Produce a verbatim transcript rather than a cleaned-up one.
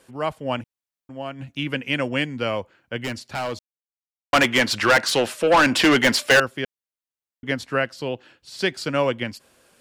rough one. One even in a win though against Taos, one against Drexel, four and two against Fairfield, against Drexel, six and zero against